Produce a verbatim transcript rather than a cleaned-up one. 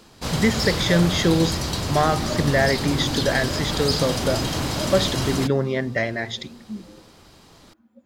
This section shows marked similarities to the ancestors of the first Babylonian dynasty.